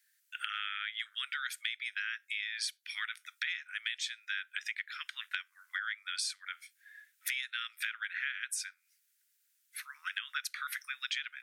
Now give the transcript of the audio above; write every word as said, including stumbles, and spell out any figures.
Uh, you wonder if maybe that is part of the bit. I mentioned that I think a couple of them were wearing those sort of Vietnam veteran hats, and for all I know, that's perfectly legitimate.